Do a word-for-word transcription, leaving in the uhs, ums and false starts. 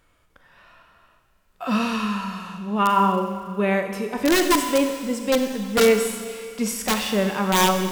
Oh, wow, where to? I feel like there's been there's been this discussion around